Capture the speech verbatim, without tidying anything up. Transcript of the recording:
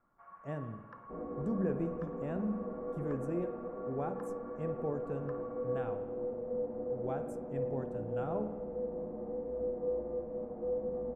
N. W I N qui veut dire What's important now? What's important now?